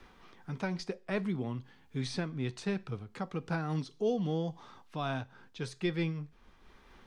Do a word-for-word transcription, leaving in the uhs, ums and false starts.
And thanks to everyone who sent me a tip of a couple of pounds or more via Just Giving,